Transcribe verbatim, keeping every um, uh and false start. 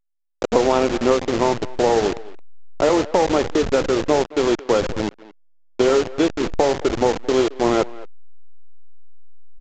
I wanted the nursing home to close. I always told my kids that there was no silly question. There, this is close to the most silliest one I've